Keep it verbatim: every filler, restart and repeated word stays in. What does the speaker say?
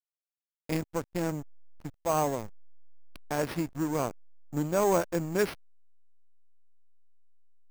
and for him to follow as he grew up. Manoah and Miss